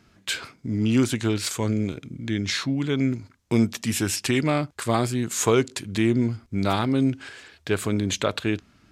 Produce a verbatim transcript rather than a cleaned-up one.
Musicals von den Schulen. Und dieses Thema quasi folgt dem Namen, der von den Stadträten